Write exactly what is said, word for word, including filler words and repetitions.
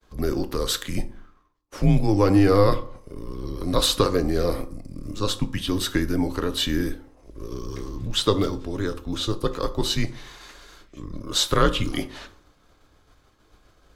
otázky fungovania, nastavenia zastupiteľskej demokracie, ústavného poriadku sa tak ako si strátili.